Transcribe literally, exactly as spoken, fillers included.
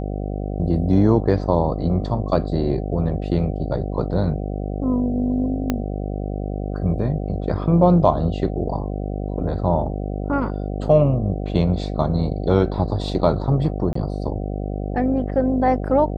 이제 뉴욕에서 인천까지 오는 비행기가 있거든. 음, 근데 이제 한 번도 안 쉬고 와. 그래서 응. 총 비행 시간이 열다섯 시간 삼십 분이었어. 아니, 근데 그렇게